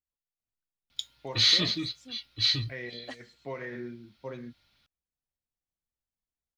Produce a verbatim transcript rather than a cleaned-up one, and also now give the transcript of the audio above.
¿Por qué? Eh, por el, por el